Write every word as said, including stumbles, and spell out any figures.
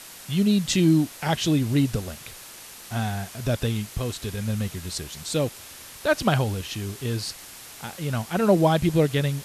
you need to actually read the link uh, that they posted and then make your decision. So that's my whole issue is, uh, you know, I don't know why people are getting